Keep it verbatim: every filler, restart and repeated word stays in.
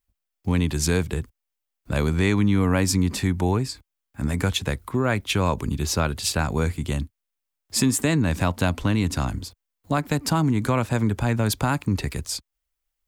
when you deserved it. They were there when you were raising your two boys, and they got you that great job when you decided to start work again. Since then, they've helped out plenty of times, like that time when you got off having to pay those parking tickets.